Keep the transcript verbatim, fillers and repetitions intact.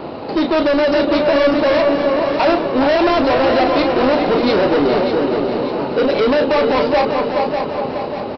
তো জনজাতি করণ করো আৰু পুৰণা জনজাতিৰ কোনো ক্ষতি হ'ব নোৱাৰে। এনেকুৱা প্ৰস্তাৱ